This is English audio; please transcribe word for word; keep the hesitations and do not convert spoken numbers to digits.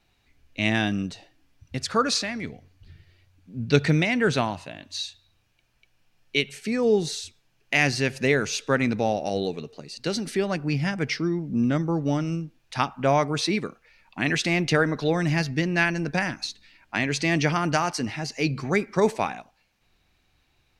and it's Curtis Samuel. The Commanders' offense, it feels as if they are spreading the ball all over the place. It doesn't feel like we have a true number one top dog receiver. I understand Terry McLaurin has been that in the past. I understand Jahan Dotson has a great profile.